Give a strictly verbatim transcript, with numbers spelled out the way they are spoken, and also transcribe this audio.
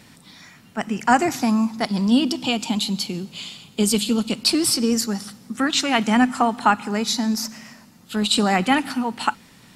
But the other thing that you need to pay attention to is if you look at two cities with virtually identical populations, virtually identical po